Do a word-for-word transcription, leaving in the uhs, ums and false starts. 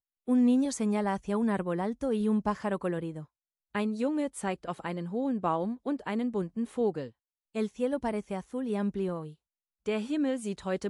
Un niño señala hacia un árbol alto y un pájaro colorido. Ein Junge zeigt auf einen hohen Baum und einen bunten Vogel. El cielo parece azul y amplio hoy. Der Himmel sieht heute